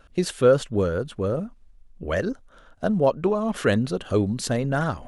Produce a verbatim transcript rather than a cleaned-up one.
His first words were, "Well, and what do our friends at home say now?"